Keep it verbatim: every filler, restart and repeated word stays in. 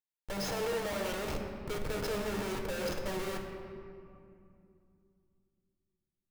On Sunday morning, they put in the papers and